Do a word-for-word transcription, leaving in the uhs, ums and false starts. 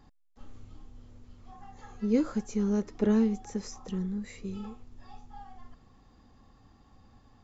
я хотела отправиться в страну фей